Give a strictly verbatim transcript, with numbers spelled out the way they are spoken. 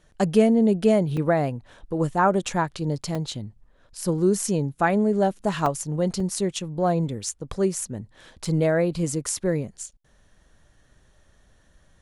Again and again he rang, but without attracting attention. So Lucien finally left the house and went in search of Blinders, the policeman, to narrate his experience.